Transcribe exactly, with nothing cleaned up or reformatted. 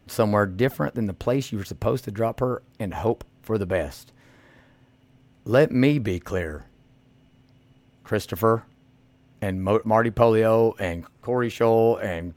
somewhere different than the place you were supposed to drop her and hope for the best. Let me be clear. Christopher and Mo- Marty Polio and Corey Scholl and